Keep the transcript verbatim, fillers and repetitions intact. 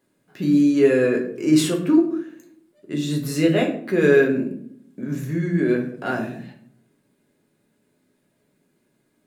Puis, heu et surtout, je dirais que, vu, heu, à